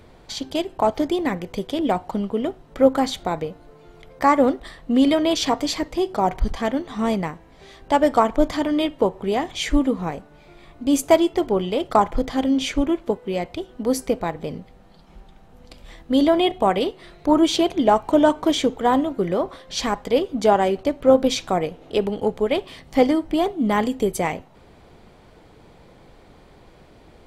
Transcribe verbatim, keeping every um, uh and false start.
মাসিকের কতদিন আগে থেকে লক্ষণগুলো প্রকাশ পাবে? কারণ মিলনের সাথে সাথে গর্ভধারণ হয় না, তবে গর্ভধারণের প্রক্রিয়া শুরু হয়। বিস্তারিত বললে গর্ভধারণ শুরুর প্রক্রিয়াটি বুঝতে পারবেন। মিলনের পরে পুরুষের লক্ষ লক্ষ শুক্রাণুগুলো সাঁতরে জরায়ুতে প্রবেশ করে এবং উপরে ফ্যালোপিয়ান নালীতে যায়।